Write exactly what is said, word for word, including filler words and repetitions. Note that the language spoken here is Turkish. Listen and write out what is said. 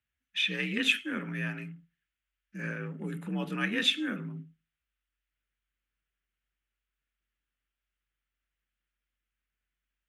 Hı Şeye hı. geçmiyor mu yani? Ee, uyku moduna geçmiyor mu?